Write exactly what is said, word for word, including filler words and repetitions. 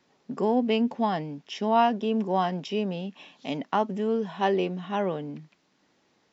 Goh Beng Kwan Chua Gim Guan Jimmy and Abdul Halim Haron